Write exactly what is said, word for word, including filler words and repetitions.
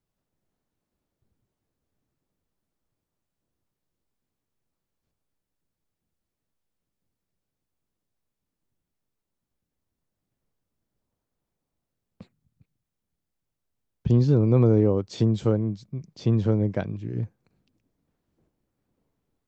平时怎么那么的有青春青春的感觉？